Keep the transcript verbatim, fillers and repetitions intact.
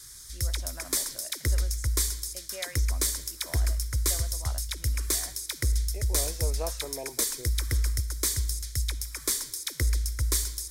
you were so amenable to it? Because it was a very small group of people, and it, there was a lot of community there. It was. I was also amenable to it.